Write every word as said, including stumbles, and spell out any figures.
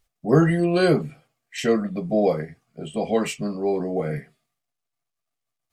"Where do you live?" shouted the boy as the horseman rode away.